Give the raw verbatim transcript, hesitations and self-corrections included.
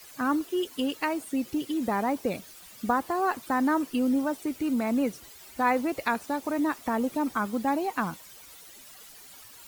ᱟᱢ ᱠᱤ ᱮ ᱟᱭ C T E ᱫᱟᱨᱟᱭᱛᱮ ᱵᱟᱛᱟᱣᱟᱜ ᱥᱟᱱᱟᱢ ᱤᱭᱩᱱᱤᱣᱮᱨᱥᱤᱴᱤ ᱢᱮᱱᱮᱡᱰ ᱯᱨᱟᱭᱵᱷᱮᱴ ᱟᱥᱲᱟ ᱠᱚᱨᱮᱱᱟᱜ ᱛᱟᱞᱤᱠᱟᱢ ᱟᱹᱜᱩ ᱫᱟᱲᱮᱭᱟᱜᱼᱟ ?